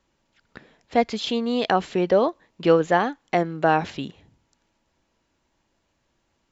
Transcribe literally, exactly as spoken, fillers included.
Fettuccine Alfredo Gyoza and Barfi